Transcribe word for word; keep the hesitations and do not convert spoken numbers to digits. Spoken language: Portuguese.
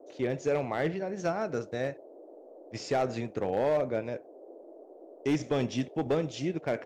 que antes eram marginalizadas, né? Viciados em droga, né? Ex-bandido, pô, bandido, cara.